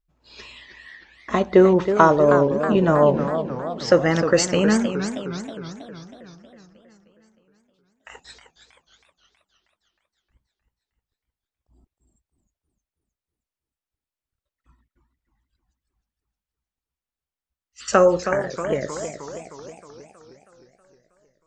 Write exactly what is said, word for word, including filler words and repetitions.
I do follow, you know, Savannah Christina. Soul Ties, yes.